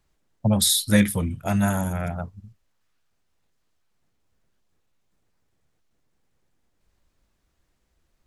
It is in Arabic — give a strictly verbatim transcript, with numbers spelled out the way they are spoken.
خلاص زي الفل انا.